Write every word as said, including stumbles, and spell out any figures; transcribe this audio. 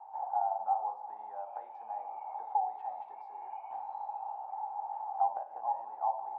Um, that was the uh, beta name before we changed it to a better name. Obley